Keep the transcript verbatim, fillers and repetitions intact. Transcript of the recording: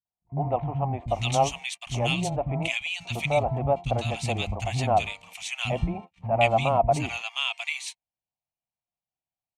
un dels seus somnis personals que havien definit tota la seva trajectòria professional. Epi serà demà a París.